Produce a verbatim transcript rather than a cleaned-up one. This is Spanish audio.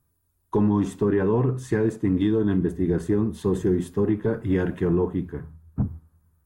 Como historiador se ha distinguido en la investigación sociohistórica y arqueológica.